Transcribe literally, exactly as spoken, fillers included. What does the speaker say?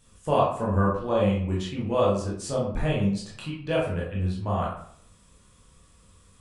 thought from her plane which he was at some pains to keep definite in his mind.